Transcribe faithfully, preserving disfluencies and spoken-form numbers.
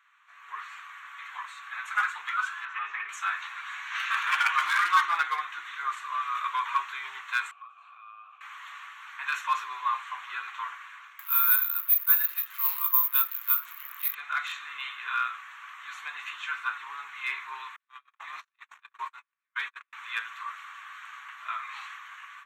And it's successful because it has nothing inside. We're not going to go into details uh, about how to unit test, but uh, it is possible now from the editor. Uh, a big benefit from about that is that you can actually uh, use many features that you wouldn't be able to use if it wasn't integrated in the editor. Um,